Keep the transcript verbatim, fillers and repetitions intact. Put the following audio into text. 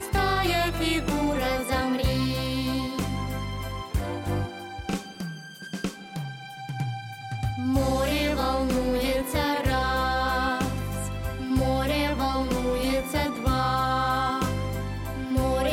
Стая фигура, замри. Море волнуется раз, море волнуется два.